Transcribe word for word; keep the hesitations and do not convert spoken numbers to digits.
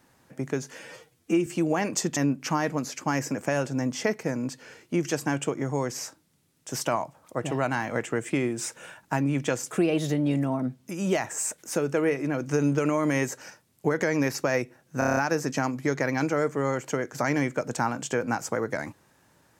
Because if you went to and tried once or twice and it failed and then chickened, you've just now taught your horse to stop or to yeah. run out or to refuse, and you've just created a new norm. Yes. So there is, you know, the, the norm is we're going this way. That is a jump. You're getting under over or through it because I know you've got the talent to do it, and that's the way we're going.